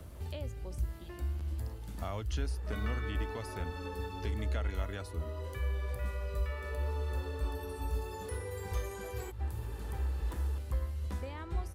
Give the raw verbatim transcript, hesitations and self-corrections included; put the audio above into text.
Ez pozik. Ahotsez tenor lirikoa zen, teknika harrigarria zuen.